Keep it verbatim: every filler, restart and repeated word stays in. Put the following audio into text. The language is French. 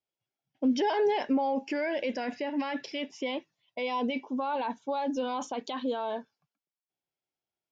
John Moncure est un fervent chrétien, ayant découvert la foi durant sa carrière.